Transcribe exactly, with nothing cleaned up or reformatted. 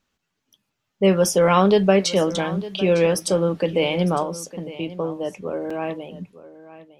They were surrounded by children, curious to look at the animals and people that were arriving.